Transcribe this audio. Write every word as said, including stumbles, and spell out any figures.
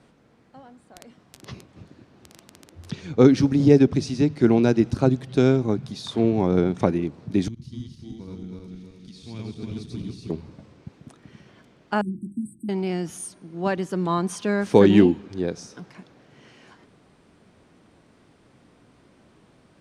Euh, J'oubliais de préciser que l'on a des traducteurs qui sont, euh, enfin des, des outils euh, qui sont à votre disposition. Um, the question is, what is a monster for, for you? Me? Yes. Okay.